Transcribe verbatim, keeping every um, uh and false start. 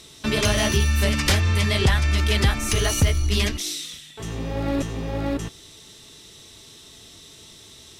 Cambia lo hará diferente en el año que nació la serpiente.